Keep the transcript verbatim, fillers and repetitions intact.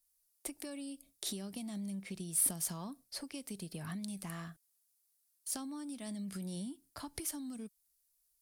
특별히 기억에 남는 글이 있어서 소개해드리려 합니다. 서먼이라는 분이 커피 선물을